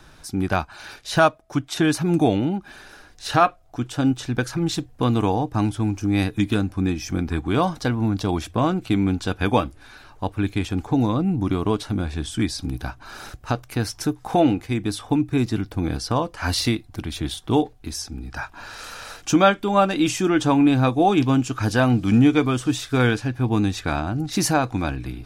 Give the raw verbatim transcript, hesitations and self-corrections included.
습니다. 샵 구칠삼공, 샵 구칠삼공 번으로 방송 중에 의견 보내주시면 되고요. 짧은 문자 오십 원, 긴 문자 백 원, 어플리케이션 콩은 무료로 참여하실 수 있습니다. 팟캐스트 콩 케이비에스 홈페이지를 통해서 다시 들으실 수도 있습니다. 주말 동안의 이슈를 정리하고 이번 주 가장 눈여겨볼 소식을 살펴보는 시간, 시사구말리.